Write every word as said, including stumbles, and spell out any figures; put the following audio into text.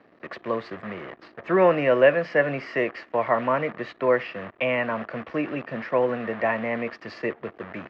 explosive mids. I threw on the eleven seventy-six for harmonic distortion, and I'm completely controlling the dynamics to sit with the beat.